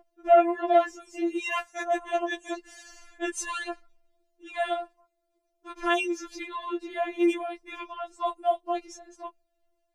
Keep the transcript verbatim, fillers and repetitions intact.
The brains of theology are anyway,